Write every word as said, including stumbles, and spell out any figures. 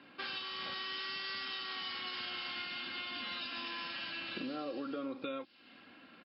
So now that we're done with that,